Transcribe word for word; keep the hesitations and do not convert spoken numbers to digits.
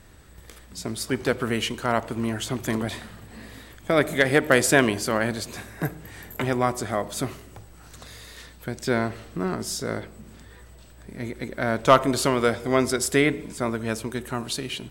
Some sleep deprivation caught up with me or something, but I felt like I got hit by a semi, so I just I had lots of help. So, but uh, no, it's uh, I, I, uh, talking to some of the, the ones that stayed. It sounds like we had some good conversation.